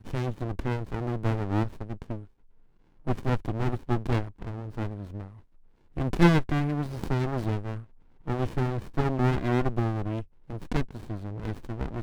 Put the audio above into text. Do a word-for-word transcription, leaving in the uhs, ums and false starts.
changed in appearance only by the rest of the tooth, which left a noticeable gap on one side of his mouth. In character, he was the same as ever, only showing still more irritability and skepticism as to what was